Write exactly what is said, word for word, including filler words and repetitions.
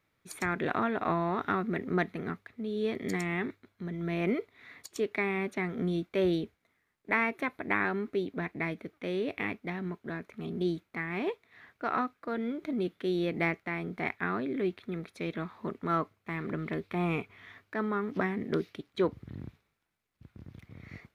sao lõ lõ ao mật mật ngọc nia nám mình mến chia ca chẳng nghỉ tì đa chấp đam bị bạt đại thực tế ai đa một đợt ngày đi tái có cấn thân kia đa tàn tại áo lùi nhầm chơi rồi hột một tam đầm rơi cả các mong ban đổi kịch chụp